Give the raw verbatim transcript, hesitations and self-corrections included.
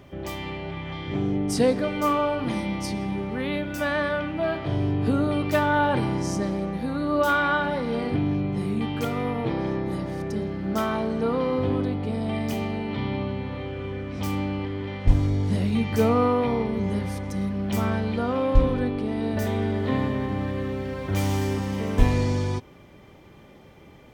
Take a moment to remember who God is and who I am. There you go, lifting my load again. There you go, lifting my load again.